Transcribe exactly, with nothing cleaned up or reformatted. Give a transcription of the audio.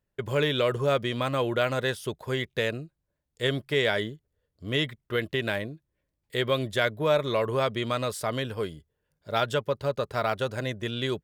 ଏଭଳି ଲଢୁଆ ବିମାନ ଉଡ଼ାଣରେ Sukhoi ten, M K I, MiG twenty-nine ଏବଂ ଜାଗୁଆର୍ ଲଢୁଆ ବିମାନ ସାମିଲ ହୋଇ ରାଜପଥ ତଥା ରାଜଧାନୀ ଦିଲ୍ଲୀ